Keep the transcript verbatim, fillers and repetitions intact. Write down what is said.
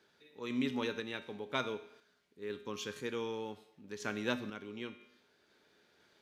Hoy mismo ya tenía convocado el consejero de Sanidad una reunión